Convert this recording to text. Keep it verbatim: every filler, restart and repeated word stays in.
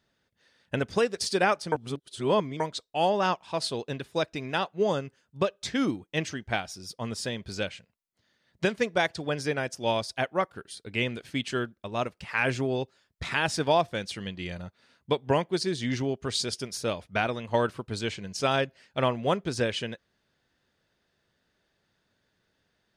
And the play that stood out to me was Gronk's all-out hustle in deflecting not one, but two entry passes on the same possession. Then think back to Wednesday night's loss at Rutgers, a game that featured a lot of casual, passive offense from Indiana, but Gronk was his usual persistent self, battling hard for position inside, and on one possession,